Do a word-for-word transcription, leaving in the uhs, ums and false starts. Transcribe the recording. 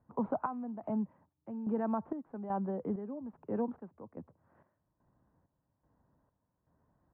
Och så använda en, en grammatik som vi hade i det romiska, romska språket.